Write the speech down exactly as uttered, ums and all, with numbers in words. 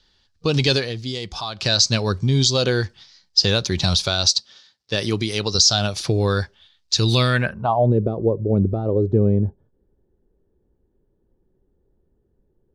putting together a V A Podcast Network newsletter, say that three times fast, that you'll be able to sign up for to learn not only about what Born the Battle is doing,